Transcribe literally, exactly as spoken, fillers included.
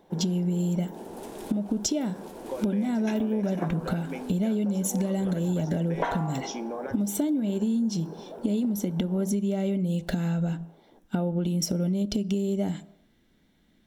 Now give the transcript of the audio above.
gyebeera. Mu kutya bonna abaaliwo badduka era yo n'esigala nga yeeyagala okukamala. Mu ssanyu eringi yayimusa eddoboozi lyayo n'ekaaba. Awo buli nsolo n'etegeera